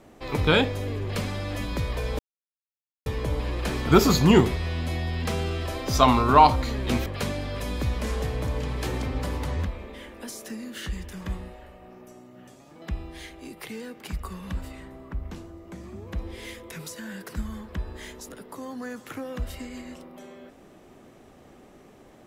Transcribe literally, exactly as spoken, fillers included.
Okay. This is new. Some rock in. Остывший дом и крепкий кофе. Там за окном знакомый профиль.